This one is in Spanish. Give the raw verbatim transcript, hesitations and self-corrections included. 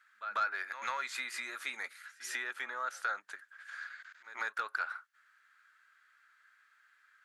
Vale, no, y sí, sí define, sí define bastante. Me toca.